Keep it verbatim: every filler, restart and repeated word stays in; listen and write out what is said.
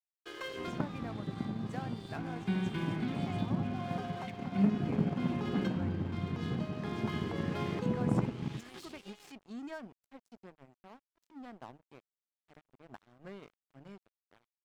수박이나 뭐 금전 여러 가지 질문에서 이것은 천구백육십이 년 설치되면서 삼십 년 넘게 사람들의 마음을 전해줬죠.